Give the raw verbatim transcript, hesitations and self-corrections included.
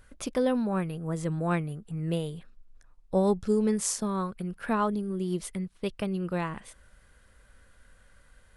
particular morning was a morning in May, all bloom and song and crowning leaves and thickening grass.